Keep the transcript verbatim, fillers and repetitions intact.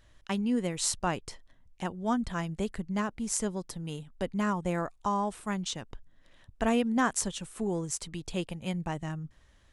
I knew their spite. At one time they could not be civil to me, but now they are all friendship. But I am not such a fool as to be taken in by them.